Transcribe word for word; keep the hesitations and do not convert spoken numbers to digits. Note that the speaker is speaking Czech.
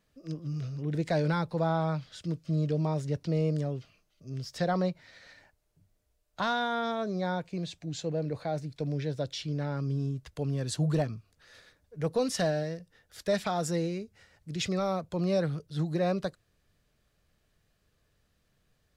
Ludvíka Jonáková, smutní doma s dětmi, měl s dcerami. A nějakým způsobem dochází k tomu, že začíná mít poměr s Hugrem. Dokonce v té fázi, když měla poměr s Hugrem, tak